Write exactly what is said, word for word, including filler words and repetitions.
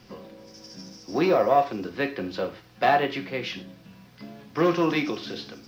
We are often the victims of bad education, brutal legal system,